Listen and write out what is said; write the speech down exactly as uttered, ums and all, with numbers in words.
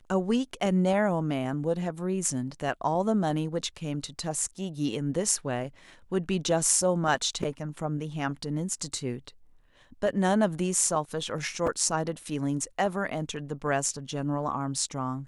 A weak and narrow man would have reasoned that all the money which came to Tuskegee in this way would be just so much taken from the Hampton Institute. But none of these selfish or short-sighted feelings ever entered the breast of General Armstrong.